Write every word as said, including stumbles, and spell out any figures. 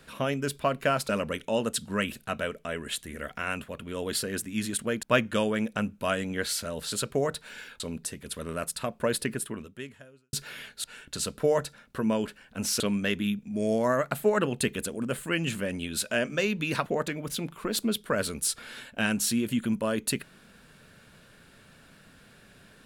behind this podcast, celebrate all that's great about Irish theatre, and what we always say is the easiest way, by going and buying yourself to support some tickets, whether that's top price tickets to one of the big houses, to support, promote, and some maybe more affordable tickets at one of the fringe venues, uh, maybe supporting with some Christmas presents, and see if you can buy tickets